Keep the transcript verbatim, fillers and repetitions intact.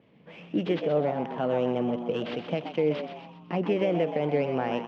You just go around coloring them with basic textures. I did end up rendering my